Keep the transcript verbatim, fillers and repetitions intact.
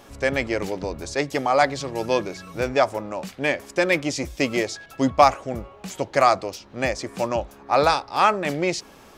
φταίνε και οι εργοδότες. Έχει και μαλάκες εργοδότες, δεν διαφωνώ. Ναι, φταίνε και οι συνθήκες που υπάρχουν στο κράτος. Ναι, συμφωνώ. Αλλά αν εμείς